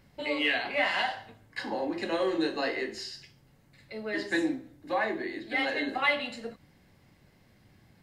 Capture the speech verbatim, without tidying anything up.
Yeah. Yeah. Come on, we can own that. Like it's. It was. It's been vibey. It's been yeah, like, it's been vibey to the.